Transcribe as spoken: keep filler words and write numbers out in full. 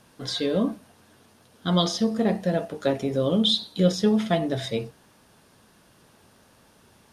amb el seu caràcter apocat i dolç i el seu afany de fer.